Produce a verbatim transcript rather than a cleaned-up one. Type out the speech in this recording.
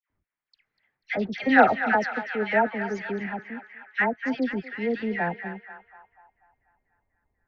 Weil die Kinder offenbar zu viel Werbung gesehen hatten, merkten sie, wie viel sie warten.